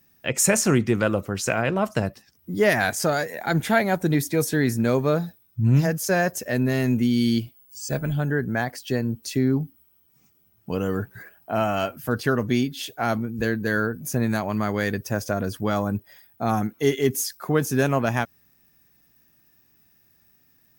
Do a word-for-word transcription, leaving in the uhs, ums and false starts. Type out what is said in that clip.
accessory developers. I love that. Yeah, so I, I'm trying out the new SteelSeries Nova mm-hmm. headset, and then the seven hundred Max Gen two, whatever, uh, for Turtle Beach. Um, they're they're sending that one my way to test out as well, and um, it, it's coincidental to have